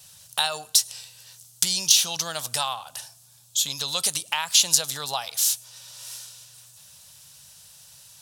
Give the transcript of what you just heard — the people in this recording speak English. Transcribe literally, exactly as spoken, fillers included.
out being children of God. So you need to look at the actions of your life.